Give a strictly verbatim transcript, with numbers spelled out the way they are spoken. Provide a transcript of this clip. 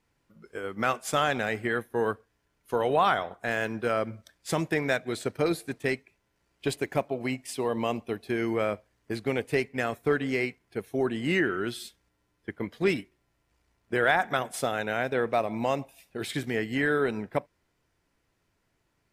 uh, Mount Sinai here for, for a while. And um, something that was supposed to take just a couple weeks or a month or two uh, is going to take now thirty-eight to forty years to complete. They're at Mount Sinai. They're about a month, or excuse me, a year and a couple